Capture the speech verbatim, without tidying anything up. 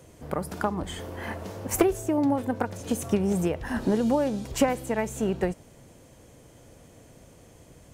Просто камыш. Встретить его можно практически везде, на любой части России. То есть